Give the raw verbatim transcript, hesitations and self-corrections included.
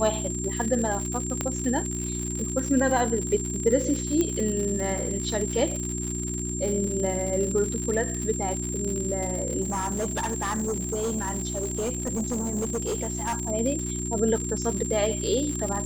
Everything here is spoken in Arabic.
واحد لحد ما اخترت القسم ده. القسم ده بقى بت- بتدرسي فيه ال- الشركات، ال- البروتوكولات بتاعت ال- المعاملات بقى بتتعاملي ازاي مع الشركات. طب انت مهمتك ايه كسائق فنادق؟ طب الاقتصاد بتاعك ايه؟ طب